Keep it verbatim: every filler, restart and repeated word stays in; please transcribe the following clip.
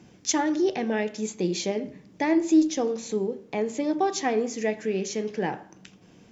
Changi M R T Station Tan Si Chong Su and Singapore Chinese Recreation Club